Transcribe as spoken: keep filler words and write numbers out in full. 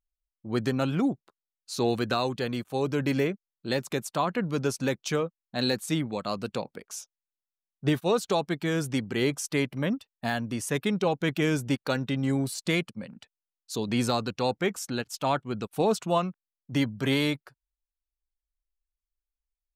within a loop. So without any further delay, let's get started with this lecture and let's see what are the topics. The first topic is the break statement and the second topic is the continue statement. So these are the topics. Let's start with the first one, the break